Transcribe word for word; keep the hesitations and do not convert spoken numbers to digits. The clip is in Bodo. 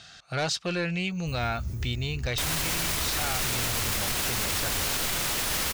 राजफोलेरनि मुङा बिनि गायसनगिरि शाह मिरानि मुङाव दोननाय जादों।